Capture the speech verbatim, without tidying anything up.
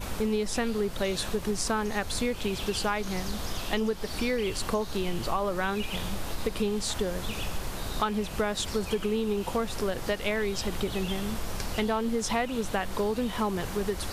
in the assembly place with his son Apsyrtus beside him, and with the furious Colchians all around him, the king stood. On his breast was the gleaming corselet that Ares had given him, and on his head was that golden helmet with its